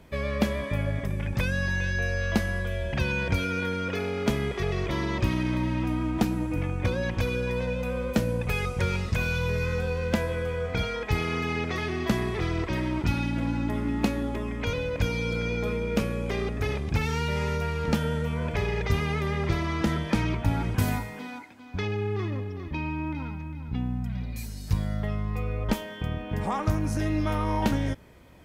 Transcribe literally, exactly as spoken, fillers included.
Holland's in my